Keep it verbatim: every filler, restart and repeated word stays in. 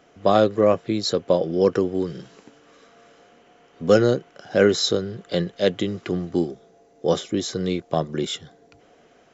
biographies about Walter Woon, Bernard Harrison and Edwin Thumboo was recently published.